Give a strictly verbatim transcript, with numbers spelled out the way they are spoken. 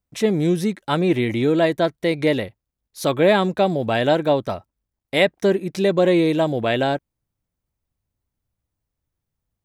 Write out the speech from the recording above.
चें म्युजीक आमी रेडियो लायतात तें गेलें. सगळें आमकां मोबायलार गावता. ऍप तर इतले बरे येयला मोबायलार.